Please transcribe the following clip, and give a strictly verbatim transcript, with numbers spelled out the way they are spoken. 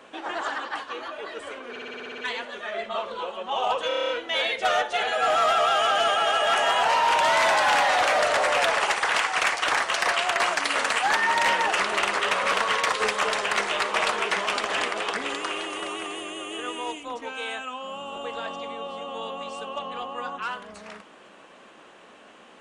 We'd like to give you a few more pieces of popular opera and